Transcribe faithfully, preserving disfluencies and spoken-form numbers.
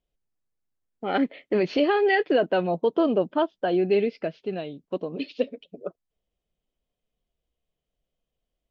まあ、でも市販のやつだったらもうほとんどパスタ茹でるしかしてないことになっちゃうけど。